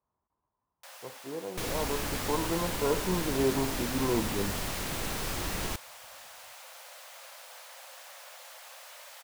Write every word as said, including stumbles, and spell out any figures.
Das wäre ja das gefundene Fressen gewesen für die Medien.